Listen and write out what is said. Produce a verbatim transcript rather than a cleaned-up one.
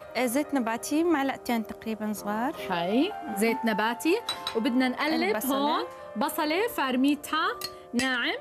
زيت نباتي معلقتين تقريبا صغار. حي زيت نباتي. وبدنا نقلب هون بصله فارميتها ناعم.